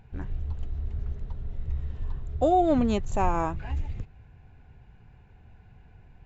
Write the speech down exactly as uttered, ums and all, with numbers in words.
умница